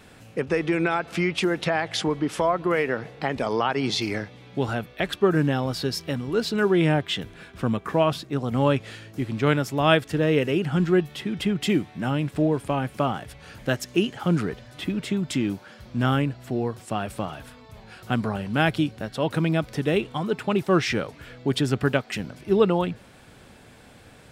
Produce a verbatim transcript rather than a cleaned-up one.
If they do not, future attacks will be far greater and a lot easier. We'll have expert analysis and listener reaction from across Illinois. You can join us live today at eight hundred, two two two, nine four five five. That's eight hundred, two two two, nine four five five. I'm Brian Mackey. That's all coming up today on The twenty-first Show, which is a production of Illinois